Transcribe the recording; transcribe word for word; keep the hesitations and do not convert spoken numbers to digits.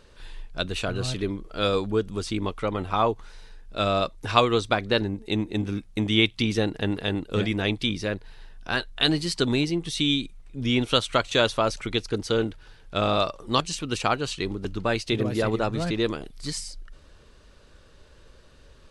at the Sharjah right. Stadium uh, with Wasim Akram, and how uh, how it was back then in, in, in the in the eighties and, and, and early yeah. nineties, and, and and it's just amazing to see the infrastructure as far as cricket's concerned, uh, not just with the Sharjah Stadium, with the Dubai Stadium, Dubai the Abu Dhabi right. Stadium, just